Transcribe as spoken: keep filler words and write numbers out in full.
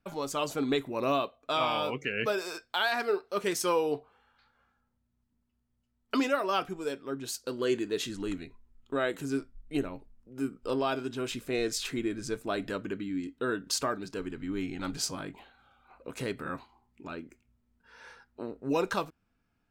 one, so I was going to make one up. Uh, oh, okay. But I haven't... Okay, so... I mean, there are a lot of people that are just elated that she's leaving, right? Because, you know, the, a lot of the Joshi fans treat it as if, like, W W E... Or Stardom is W W E, and I'm just like, okay, bro. Like, one company